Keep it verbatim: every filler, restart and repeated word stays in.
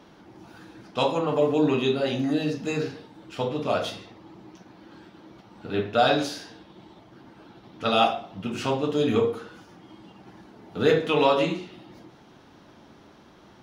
তখন আবার বললো যে না, ইংরেজদের শব্দ তো আছে, রেপটাইলস, তারা দুটো শব্দ তৈরি হোক, রেপ্টোলজি